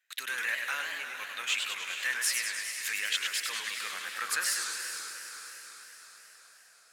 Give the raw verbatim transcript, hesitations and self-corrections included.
które realnie podnosi kompetencje, wyjaśnia skomplikowane procesy